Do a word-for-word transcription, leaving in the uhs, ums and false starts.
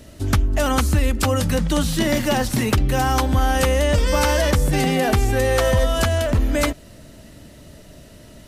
Eu não sei porque tu chegaste calma e parecia ser